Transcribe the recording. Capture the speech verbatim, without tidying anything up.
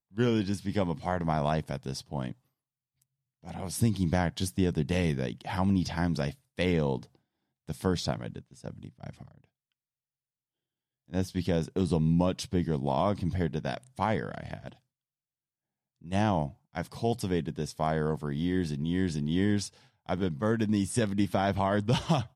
really just become a part of my life at this point. But I was thinking back just the other day, like how many times I failed the first time I did the seventy-five hard. And that's because it was a much bigger log compared to that fire I had. Now I've cultivated this fire over years and years and years. I've been burning these seventy-five hard